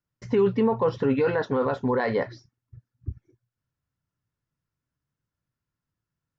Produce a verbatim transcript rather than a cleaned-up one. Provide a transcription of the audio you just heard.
Este último construyó las nuevas murallas.